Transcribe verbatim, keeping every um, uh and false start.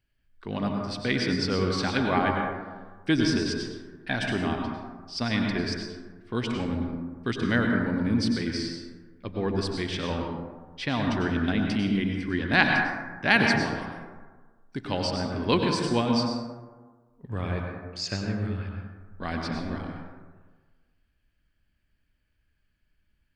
going up into space, and so Sally Ride, physicist, astronaut, scientist, first woman, first American woman in space aboard the Space Shuttle Challenger in nineteen eighty-three, and that, that is why the call sign for the Locusts was Ride, Sally Ride. Ride, Sally Ride.